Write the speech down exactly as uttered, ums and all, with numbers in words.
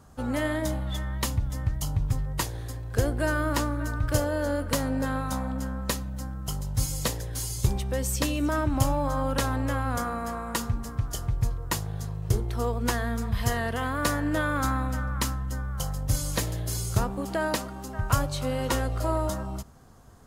Կգան, կգնան, ինչպես հիմա մորանամ ու թողնեմ հեռանամ կապուտակ աչերը քո